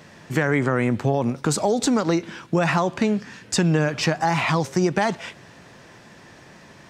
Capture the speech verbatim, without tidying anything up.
Very, very important, because ultimately we're helping to nurture a healthier bed.